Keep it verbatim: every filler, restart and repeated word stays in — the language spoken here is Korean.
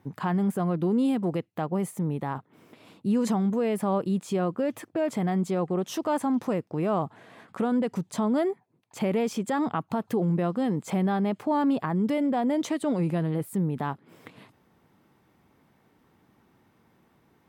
가능성을 논의해보겠다고 했습니다. 이후 정부에서 이 지역을 특별재난지역으로 추가 선포했고요. 그런데 구청은 재래시장 아파트 옹벽은 재난에 포함이 안 된다는 최종 의견을 냈습니다.